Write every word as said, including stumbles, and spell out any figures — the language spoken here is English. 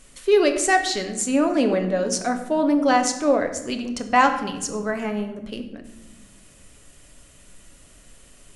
Few exceptions, the only windows are folding glass doors leading to balconies overhanging the pavement.